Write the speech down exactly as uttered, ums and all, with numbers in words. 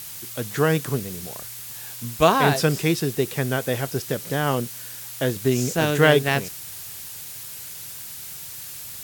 a drag queen anymore. But in some cases, they cannot. They have to step down as being so a drag queen.